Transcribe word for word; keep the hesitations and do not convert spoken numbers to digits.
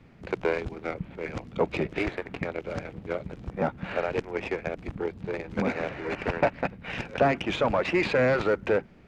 today without fail. Okay. He's in Canada. I haven't gotten it. Yeah. And I didn't wish you a happy birthday and many happy returns. Thank you so much. He says that... Uh,